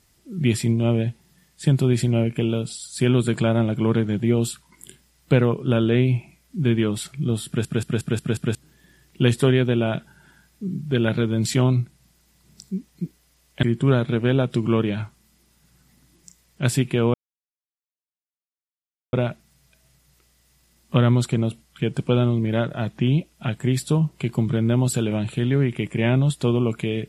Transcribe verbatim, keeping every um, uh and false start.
diecinueve, ciento diecinueve, que los cielos declaran la gloria de Dios, pero la ley de Dios, los pres, pres, pres, pres, pres, pres, la historia de la, de la redención, la Escritura revela tu gloria. Así que ahora, ahora oramos que nos que te podamos mirar a ti, a Cristo, que comprendemos el Evangelio y que creamos todo lo que